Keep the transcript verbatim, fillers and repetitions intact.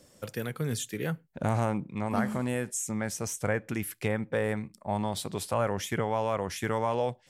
A nakoniec štyria? Aha, no nakoniec sme sa stretli v kempe, ono sa to stále rozširovalo a rozširovalo